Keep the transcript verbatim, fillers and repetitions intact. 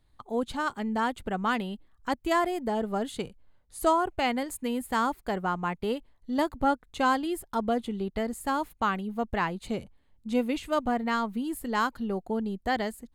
ઓછા અંદાજ પ્રમાણે અત્યારે દર વર્ષે સૌર પૅનલ્સને સાફ કરવા માટે લગભગ ચાલીસ અબજ લિટર સાફ પાણી વપરાય છે, જે વિશ્વભરના વીસ લાખ લોકોની તરસ